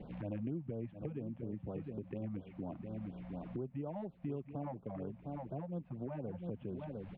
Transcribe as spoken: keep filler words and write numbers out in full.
and a new base put in to replace the damaged one. With the all-steel cattle guard, elements of weather such as